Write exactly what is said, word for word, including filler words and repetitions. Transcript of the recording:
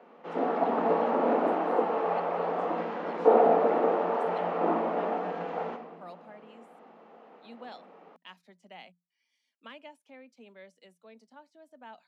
Pearl parties? You will, after today. My guest, Carrie Chambers, is going to talk to us about